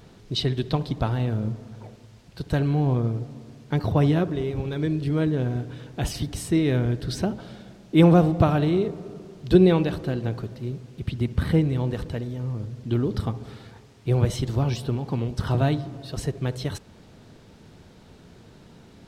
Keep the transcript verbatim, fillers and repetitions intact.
Une échelle de temps qui paraît euh, totalement euh, incroyable et on a même du mal euh, à se fixer euh, tout ça. Et on va vous parler de Néandertal d'un côté et puis des pré-néandertaliens euh, de l'autre. Et on va essayer de voir justement comment on travaille sur cette matière.